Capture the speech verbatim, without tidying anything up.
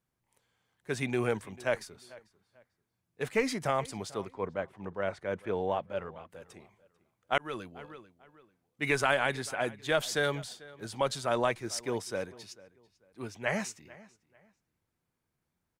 because he knew him from Texas. If Casey Thompson was still the quarterback from Nebraska, I'd feel a lot better about that team. I really would. Because I, I just, I, Jeff Sims, as much as I like his skill set, it just it was nasty.